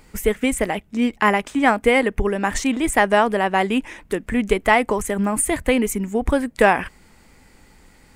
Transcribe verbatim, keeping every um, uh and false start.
au service à la, cli- à la clientèle pour le marché Les Saveurs de la Vallée. De plus de détails concernant certains de ces nouveaux producteurs.